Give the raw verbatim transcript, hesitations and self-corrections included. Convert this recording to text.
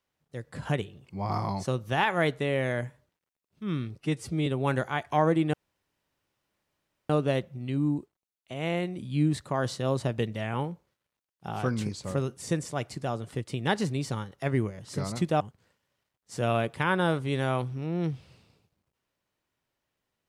they're cutting. Wow. So that right there, hmm, gets me to wonder. I already know, know that new and used car sales have been down uh, for Nissan for, since like two thousand fifteen. Not just Nissan, everywhere since two thousand. So it kind of, you know, hmm,